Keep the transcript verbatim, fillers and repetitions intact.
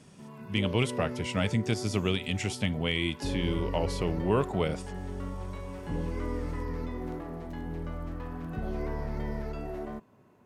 being a Buddhist practitioner, I think this is a really interesting way to also work with